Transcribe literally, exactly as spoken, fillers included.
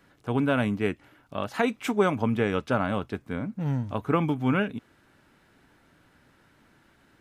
더군다나 이제 어, 사익 추구형 범죄였잖아요. 어쨌든 음. 어, 그런 부분을